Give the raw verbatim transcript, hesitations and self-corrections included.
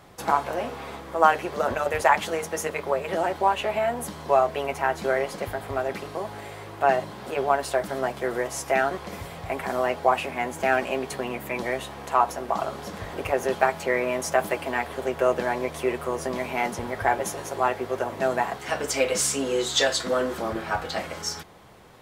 properly. A lot of people don't know there's actually a specific way to like wash your hands. Well, being a tattoo artist, different from other people, but you want to start from like your wrists down and kind of like wash your hands down in between your fingers, tops and bottoms, because there's bacteria and stuff that can actually build around your cuticles and your hands and your crevices. A lot of people don't know that. Hepatitis C is just one form of hepatitis.